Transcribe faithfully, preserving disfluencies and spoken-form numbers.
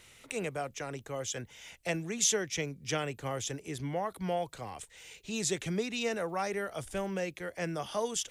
Talking about Johnny Carson and researching Johnny Carson is Mark Malkoff. He's a comedian, a writer, a filmmaker, and the host